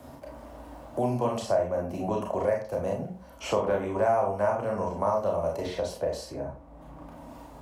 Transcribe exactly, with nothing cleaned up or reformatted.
Un bonsai mantingut correctament sobreviurà a un arbre normal de la mateixa espècie.